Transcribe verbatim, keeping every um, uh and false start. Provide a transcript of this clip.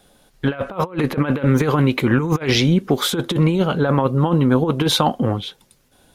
La parole est à Madame Véronique Louwagie, pour soutenir l'amendement numéro deux cent onze.